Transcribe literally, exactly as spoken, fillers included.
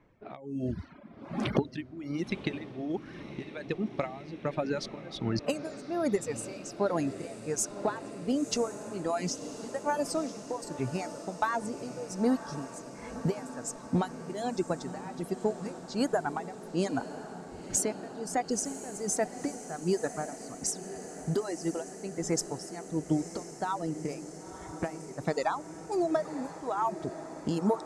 ao contribuinte que legou, ele vai ter um prazo para fazer as correções. Em dois mil e dezesseis, foram entregues quase vinte e oito milhões de declarações de imposto de renda com base em dois mil e quinze. Dessas, uma grande quantidade ficou retida na malha fina, cerca de setecentos e setenta mil declarações, dois vírgula setenta e seis por cento do total entregue. Para a Receita Federal, um número muito alto e